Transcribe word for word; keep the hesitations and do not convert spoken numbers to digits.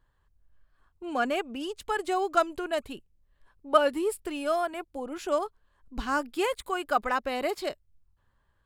મને બીચ પર જવું ગમતું નથી. બધી સ્ત્રીઓ અને પુરુષો ભાગ્યે જ કોઈ કપડાં પહેરે છે.